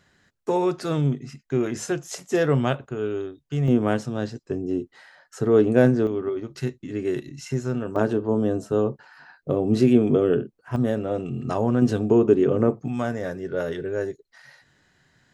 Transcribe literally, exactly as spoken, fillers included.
또 좀 그 실제로 말 그 비님이 말씀하셨던지 서로 인간적으로 육체 이렇게 시선을 마주 보면서 어, 움직임을 하면은 나오는 정보들이 언어뿐만이 아니라 여러 가지